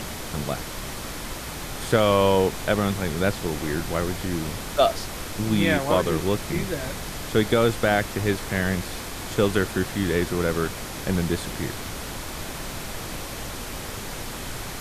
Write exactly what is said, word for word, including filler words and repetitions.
I'm black. So everyone's like, that's a little weird. Why would you Us. leave yeah, while they're looking? That? So he goes back to his parents, chills there for a few days or whatever, and then disappears.